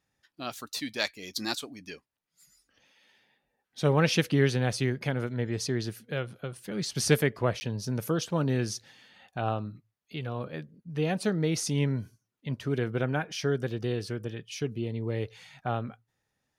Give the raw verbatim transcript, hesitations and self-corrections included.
uh, for two decades. And that's what we do. So I want to shift gears and ask you kind of maybe a series of, of, of fairly specific questions. And the first one is, um, you know, it, the answer may seem intuitive, but I'm not sure that it is, or that it should be anyway. Um,